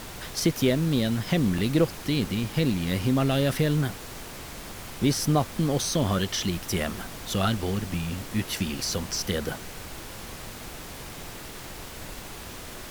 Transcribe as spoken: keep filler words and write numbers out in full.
sitt hjem i en hemmelig grotte i de hellige Himalaya-fjellene. Hvis natten også har et slikt hjem, så er vår by utvilsomt stedet.